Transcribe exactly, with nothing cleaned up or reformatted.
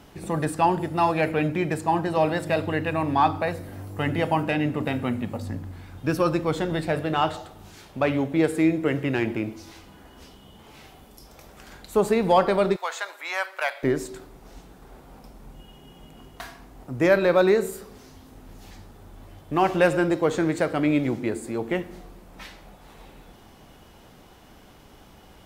So discount कितना हो गया twenty, discount is always calculated on mark price, twenty upon ten into ten, twenty percent. This was the question which has been asked by U P S C in twenty nineteen. So see, whatever the question we have practiced, their level is not less than the question which are coming in U P S C. Okay.